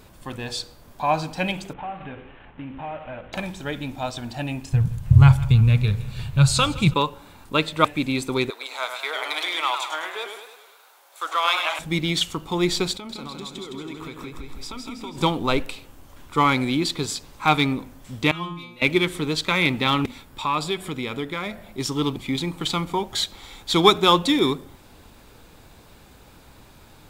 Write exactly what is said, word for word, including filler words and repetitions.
for this, positive, tending to the positive, being po uh, tending to the right being positive and tending to the left being negative. Now some people like to draw F B Ds the way that we have here. I'm going to do an alternative for drawing F B Ds for pulley systems, and I'll just do it really quickly. Some people don't like drawing these because having down being negative for this guy and down positive for the other guy is a little confusing for some folks. So what they'll do